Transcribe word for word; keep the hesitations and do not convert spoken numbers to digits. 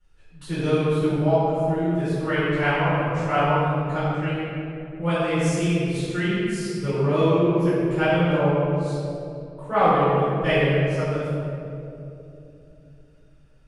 To those who walk through this great town and travel in the country, when they see the streets, the roads, and catacombs crowded with beggars of the